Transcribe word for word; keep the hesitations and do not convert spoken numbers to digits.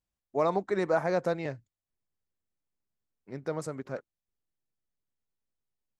ولا ممكن يبقى حاجة تانية؟ انت مثلا بتهيأ.